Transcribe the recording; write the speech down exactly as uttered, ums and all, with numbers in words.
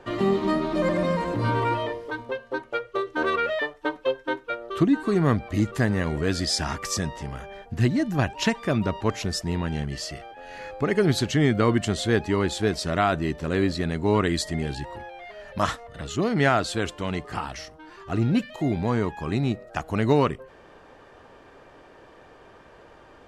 Toliko imam pitanja u vezi sa akcentima, da jedva čekam da počne snimanje emisije. Ponekad mi se čini da običan svet i ovaj svet sa radija i televizije ne govore istim jezikom. Ma, razumijem ja sve što oni kažu, ali niko u mojoj okolini tako ne govori.